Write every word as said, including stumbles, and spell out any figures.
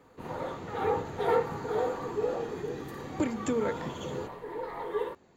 Придурок.